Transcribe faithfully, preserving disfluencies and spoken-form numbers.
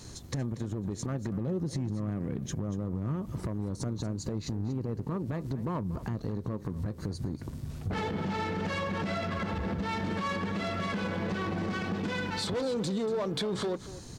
Temperatures will be slightly below the seasonal average. Well, there we are. From your Sunshine Station, me at eight o'clock. Back to Bob at eight o'clock for Breakfast Beat. Swinging to you on two foot.